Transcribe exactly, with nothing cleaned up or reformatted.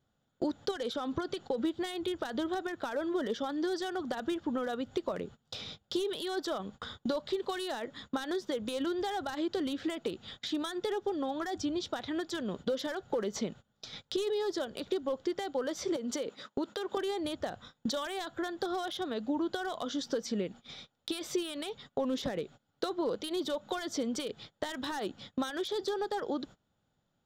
উত্তরে সম্প্রতি Covid nineteen প্রাদুর্ভাবের কারণ বলে সন্দেহজনক দাবির পুনরাবৃত্তি করে। কিম ইও জং দক্ষিণ কোরিয়ার মানুষদের বেলুন দ্বারা বাহিত লিফলেটে সীমান্তের ওপর নোংরা জিনিস পাঠানোর জন্য দোষারোপ করেছেন। কিম ইও জন একটি বক্তৃতায় বলেছিলেন যে উত্তর কোরিয়ার নেতা জ্বরে আক্রান্ত হওয়ার সময় গুরুতর অসুস্থ ছিলেন কেসিএনএ অনুসারে। তবুও তিনি যোগ করেছেন যে তার ভাই মানুষের জন্য তার